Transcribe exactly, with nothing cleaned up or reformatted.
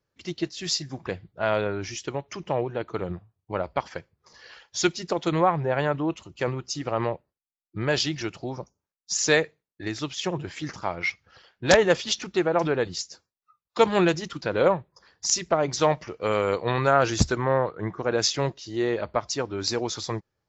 Cliquez dessus s'il vous plaît, euh, justement tout en haut de la colonne. Voilà, parfait. Ce petit entonnoir n'est rien d'autre qu'un outil vraiment magique, je trouve. C'est les options de filtrage. Là, il affiche toutes les valeurs de la liste. Comme on l'a dit tout à l'heure, si par exemple, euh, on a justement une corrélation qui est à partir de zéro virgule soixante-quinze